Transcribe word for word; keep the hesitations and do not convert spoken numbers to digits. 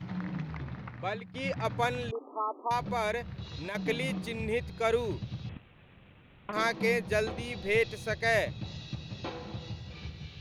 बल्कि अपन लिफाफा पर नकली चिन्हित करू अहाँकेँ जल्दी भेट सकय।